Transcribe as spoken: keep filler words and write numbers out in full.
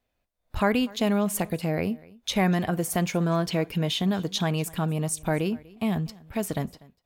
Party General Secretary, Chairman of the Central Military Commission of the Chinese Communist Party, and President.